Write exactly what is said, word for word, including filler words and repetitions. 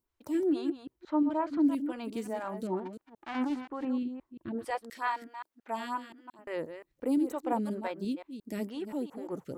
बिथांनि सम्रा सम्रिफोरनि गेजेराव दं अमरीश पुरी, आमजाद खान, प्राण आरो प्रेम चोपड़ामोन बायदि गागि फावखुंगुरफोर।